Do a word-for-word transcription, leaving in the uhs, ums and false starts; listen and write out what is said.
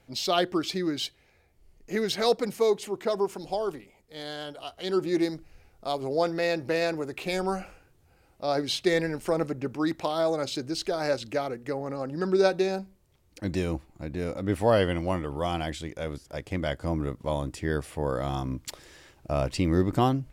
in Cyprus. He was he was helping folks recover from Harvey, and I interviewed him uh, with a one-man band with a camera. Uh, he was standing in front of a debris pile, and I said, "This guy has got it going on." You remember that, Dan? I do, I do. Before I even wanted to run, actually, I was I came back home to volunteer for um, uh, Team Rubicon.